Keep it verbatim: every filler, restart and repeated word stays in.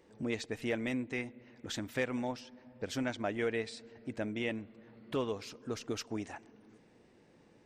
muy especialmente los enfermos, personas mayores y también todos los que os cuidan.